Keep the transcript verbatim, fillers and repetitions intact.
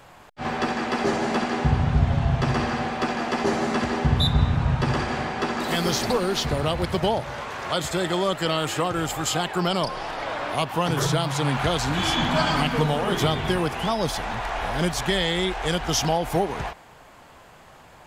And the Spurs start out with the ball. Let's take a look at our starters for Sacramento. Up front is Thompson and Cousins. McLemore is out there with Collison. And it's Gay in at the small forward.